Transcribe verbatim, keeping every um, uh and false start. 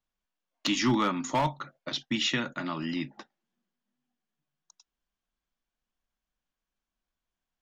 Qui juga amb foc es pixa en el llit.